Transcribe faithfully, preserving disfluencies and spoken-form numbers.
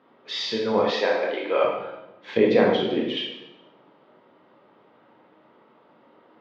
斯诺县的一个非建制地区。